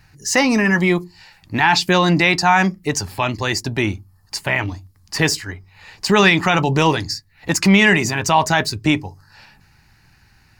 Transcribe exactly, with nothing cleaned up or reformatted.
saying in an interview, "Nashville in daytime, it's a fun place to be. It's family, it's history, it's really incredible buildings, it's communities, and it's all types of people."